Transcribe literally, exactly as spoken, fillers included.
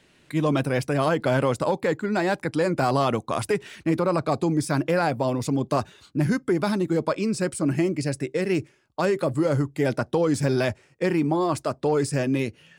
kilometreistä ja aikaeroista. Okei, kyllä nämä jätkät lentää laadukkaasti. Ne ei todellakaan tule missään eläinvaunussa, mutta ne hyppii vähän niin kuin jopa Inception henkisesti eri aikavyöhykkeeltä toiselle, eri maasta toiseen, niin